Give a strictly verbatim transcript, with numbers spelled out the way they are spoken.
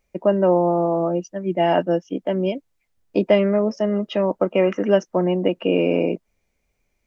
cuando es Navidad o así también. Y también me gustan mucho porque a veces las ponen de que